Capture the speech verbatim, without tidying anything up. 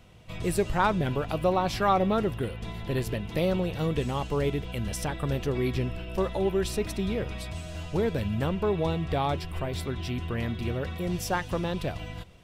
is a proud member of the Lasher Automotive Group that has been family owned and operated in the Sacramento region for over sixty years. We're the number one Dodge Chrysler Jeep Ram dealer in Sacramento.